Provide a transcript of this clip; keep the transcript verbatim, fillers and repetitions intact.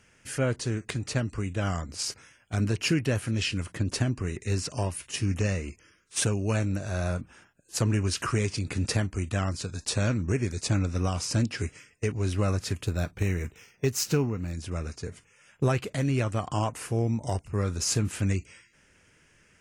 refer to contemporary dance, and the true definition of contemporary is of today. So when uh, somebody was creating contemporary dance at the turn, really the turn of the last century, it was relative to that period. It still remains relative. Like any other art form, opera, the symphony,